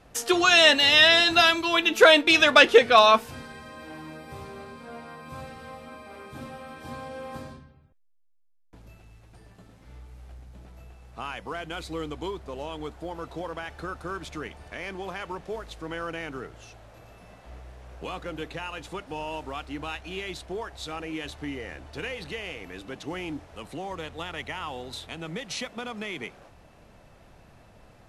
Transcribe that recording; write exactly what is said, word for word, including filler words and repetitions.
to win, and I'm going to try and be there by kickoff. Hi, Brad Nessler in the booth along with former quarterback Kirk Herbstreit, and we'll have reports from Aaron Andrews. Welcome to college football, brought to you by E A Sports on E S P N. Today's game is between the Florida Atlantic Owls and the Midshipmen of Navy.